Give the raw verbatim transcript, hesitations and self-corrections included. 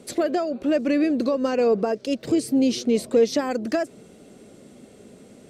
ცხრა და უფლებრივი მდგომარეობა კითხვის ნიშნის ქვეშ არ დგას.